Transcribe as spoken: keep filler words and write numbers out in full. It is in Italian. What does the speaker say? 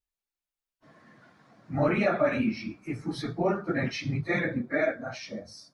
Morì a Parigi e fu sepolto nel cimitero di Père Lachaise.